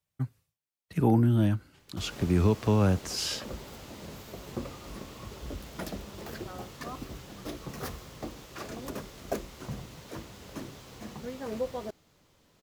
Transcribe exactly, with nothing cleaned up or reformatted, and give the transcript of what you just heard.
Det er gode nyheder, ja. Og så kan vi håbe på, at...